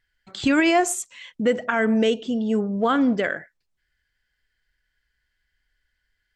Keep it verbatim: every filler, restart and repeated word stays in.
curious, that are making you wonder.